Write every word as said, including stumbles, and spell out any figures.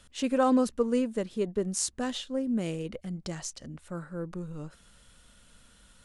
She could almost believe that he had been specially made and destined for her behoof.